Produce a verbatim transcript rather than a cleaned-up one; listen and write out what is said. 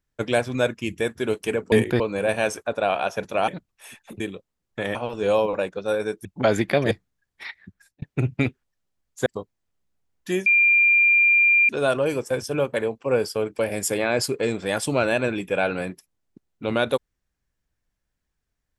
clase un arquitecto y lo quiere po- Gente, poner a, hacer- a traba- a hacer trabajo, dilo, eh, trabajos de obra y cosas de ese tipo. básicamente. Exacto. Sí, es lógico, o sea, eso es lo que haría un profesor, pues enseñar a su, enseñar a su manera literalmente. No me ha tocado